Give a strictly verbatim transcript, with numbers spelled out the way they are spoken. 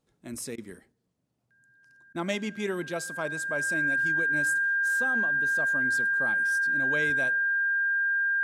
and Savior. Now, maybe Peter would justify this by saying that he witnessed some of the sufferings of Christ in a way that